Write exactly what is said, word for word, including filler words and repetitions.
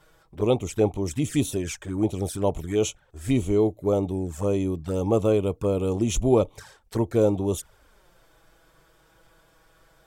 durante os tempos difíceis que o internacional português viveu quando veio da Madeira para Lisboa, trocando a